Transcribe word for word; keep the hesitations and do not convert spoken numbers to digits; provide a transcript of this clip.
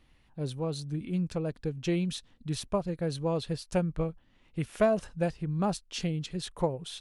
as was the intellect of James, despotic as was his temper, he felt that he must change his course.